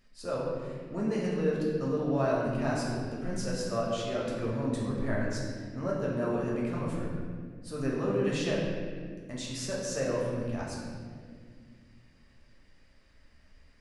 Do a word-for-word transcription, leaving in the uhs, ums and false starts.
So, when they had lived a little while in the castle, the princess thought she ought to go home to her parents and let them know what had become of her. So they loaded a ship, and she set sail from the castle.